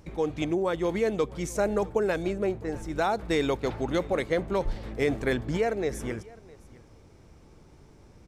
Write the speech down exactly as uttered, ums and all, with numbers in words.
Continúa lloviendo, quizá no con la misma intensidad de lo que ocurrió, por ejemplo, entre el viernes y el